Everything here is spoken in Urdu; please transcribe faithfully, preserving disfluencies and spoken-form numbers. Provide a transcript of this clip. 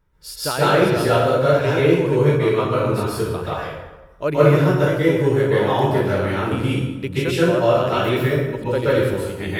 سائٹ زیادہ تر ایک کوہ پیما پر منحصر ہوتا ہے، اور یہاں تک کہ کوہ پیماؤں کے درمیان بھی ڈکشن اور تعریفیں مختلف ہو سکتی ہیں۔